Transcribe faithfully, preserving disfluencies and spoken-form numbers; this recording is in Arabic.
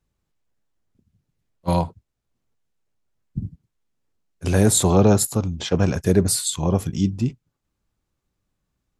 اه، اللي هي الصغيرة يا اسطى، اللي شبه الأتاري بس الصغيرة في الإيد دي.